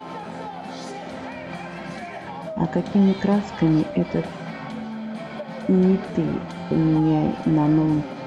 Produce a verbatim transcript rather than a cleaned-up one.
А какими красками этот не ты, поменяй на новом